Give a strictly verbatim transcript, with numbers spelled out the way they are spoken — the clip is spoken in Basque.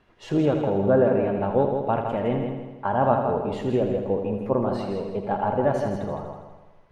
Zuiako udalerrian dago parkearen Arabako Isurialdeko Informazio eta Harrera Zentroa.